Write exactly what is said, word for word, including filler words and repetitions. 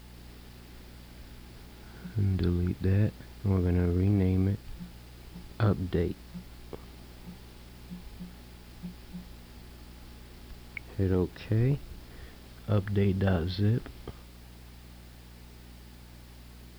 And delete that. And we're going to rename it Update. Hit OK. Update.zip.